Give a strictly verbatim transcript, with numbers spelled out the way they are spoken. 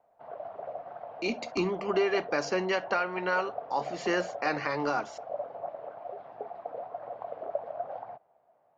It included a passenger terminal, offices and hangars.